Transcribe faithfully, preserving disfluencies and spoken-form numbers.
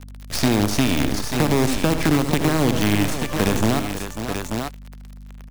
C N Cs cover a spectrum of technologies that is not, that is not